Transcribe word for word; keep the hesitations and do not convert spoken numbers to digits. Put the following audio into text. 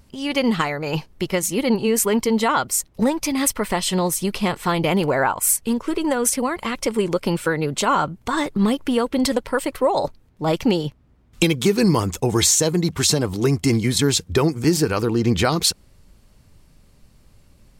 You didn't hire me because you didn't use LinkedIn Jobs. LinkedIn has professionals you can't find anywhere else, including those who aren't actively looking for a new job, but might be open to the perfect role, like me. In a given month, over seventy percent of LinkedIn users don't visit other leading job sites.